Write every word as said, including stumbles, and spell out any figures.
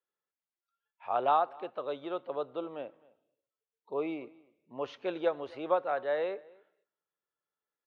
حالات کے تغیر و تبدل میں کوئی مشکل یا مصیبت آ جائے